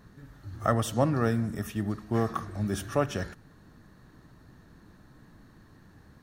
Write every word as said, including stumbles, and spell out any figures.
I was wondering if you would work on this project.